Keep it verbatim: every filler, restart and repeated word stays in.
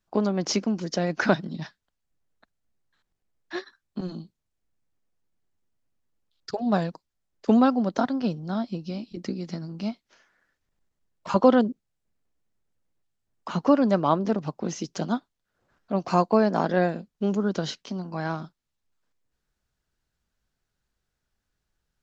갖고 나면 지금 부자일 거 아니야. 응. 돈 말고, 돈 말고 뭐 다른 게 있나? 이게 이득이 되는 게? 과거를, 과거를 내 마음대로 바꿀 수 있잖아? 그럼 과거의 나를 공부를 더 시키는 거야.